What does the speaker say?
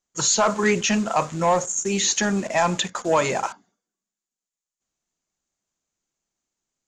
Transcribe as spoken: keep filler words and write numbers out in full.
the subregion of northeastern Antioquia.